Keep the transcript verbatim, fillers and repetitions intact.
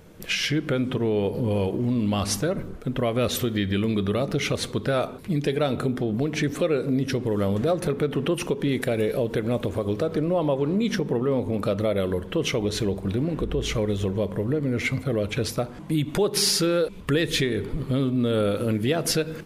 și pentru uh, un master, pentru a avea studii de lungă durată și a se putea integra în câmpul muncii fără nicio problemă. De altfel, pentru toți copiii care au terminat o facultate, nu am avut nicio problemă cu încadrarea lor. Toți și-au găsit locuri de muncă, toți și-au rezolvat problemele și în felul acesta îi pot să plece în, în viață